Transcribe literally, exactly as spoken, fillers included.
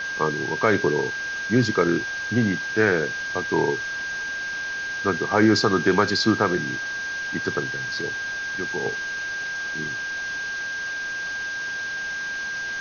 あの、若い頃、ミュージカル見に行って、あと、なんと俳優さんの出待ちするために行ってたみたいですよ。旅行。うん。